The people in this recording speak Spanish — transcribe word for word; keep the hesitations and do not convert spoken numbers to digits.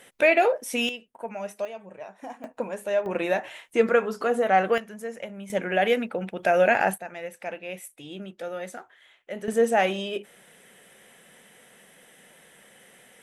Pero sí, como estoy aburrida, como estoy aburrida, siempre busco hacer algo. Entonces, en mi celular y en mi computadora hasta me descargué Steam y todo eso. Entonces ahí